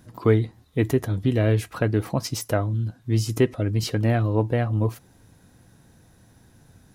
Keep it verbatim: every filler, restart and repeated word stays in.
Quay était un village près de Francistown visité par le missionnaire Robert Moffat.